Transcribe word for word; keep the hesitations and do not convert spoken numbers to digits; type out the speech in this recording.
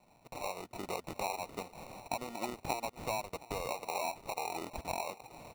uh, to the development. I mean, we've kind of started the third over the last couple of weeks, uh,